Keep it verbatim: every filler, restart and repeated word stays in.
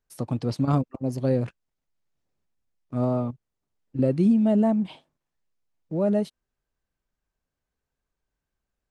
بس كنت بسمعها وانا صغير. اه. لا دي ملامح ولا ش...